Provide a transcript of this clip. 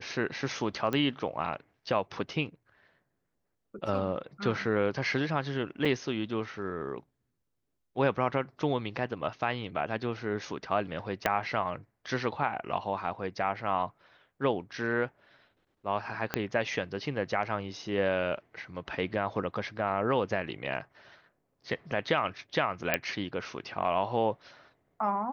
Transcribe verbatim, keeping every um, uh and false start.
是是薯条的一种啊，叫 poutine，呃，就嗯是它实际上就是类似于就是我也不知道这中文名该怎么翻译吧，它就是薯条里面会加上芝士块，然后还会加上肉汁，然后它还可以再选择性的加上一些什么培根啊或者各式各样的肉在里面，这来这样这样子来吃一个薯条，然后哦